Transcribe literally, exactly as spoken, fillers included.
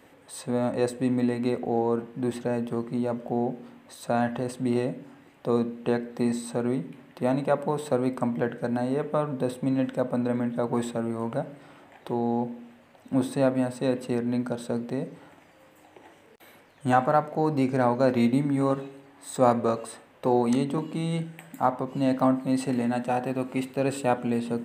S B मिलेंगे और दूसरा है जो कि आपको साठ एस बी है। तो टेक दिस सर्वे, तो यानी कि आपको सर्वे कंप्लीट करना है ये, पर दस मिनट का पंद्रह मिनट का कोई सर्वे होगा, तो उससे आप यहाँ से अच्छी अर्निंग कर सकते हैं। यहाँ पर आपको दिख रहा होगा रिडीम योर स्वैप बक्स। तो ये जो कि आप अपने अकाउंट में इसे लेना चाहते हैं तो किस तरह से आप ले सकते